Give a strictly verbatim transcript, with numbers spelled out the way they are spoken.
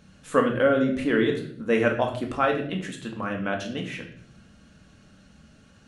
From an early period, they had occupied and interested my imagination.